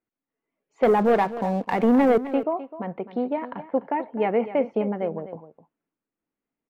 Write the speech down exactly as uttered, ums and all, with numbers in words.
Se elabora con harina de trigo, mantequilla, azúcar y a veces yema de huevo.